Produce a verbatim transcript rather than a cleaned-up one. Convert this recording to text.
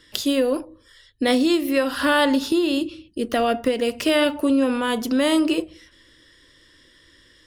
kiu, na hivyo hali hii itawapelekea kunywa maji mengi